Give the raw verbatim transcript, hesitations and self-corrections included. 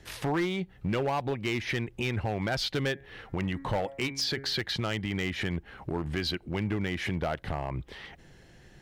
Free, no obligation, in-home estimate when you call eight six six, ninety nation or visit window nation dot com.